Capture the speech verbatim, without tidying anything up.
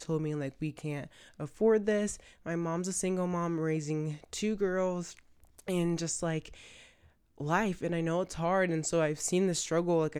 told me like, we can't afford this. My mom's a single mom raising two girls and just like life. And I know it's hard. And so I've seen the struggle. Like